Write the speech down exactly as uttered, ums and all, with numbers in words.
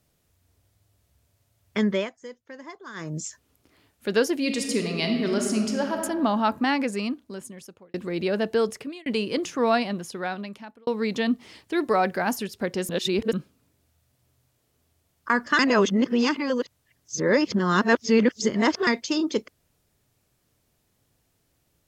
And that's it for the headlines. For those of you just tuning in, you're listening to the Hudson Mohawk Magazine, listener-supported radio that builds community in Troy and the surrounding capital region through broad grassroots participation. Our condo is Zurich, no, I'm up to Martin to